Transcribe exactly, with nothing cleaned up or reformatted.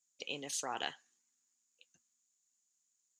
in Ephrata.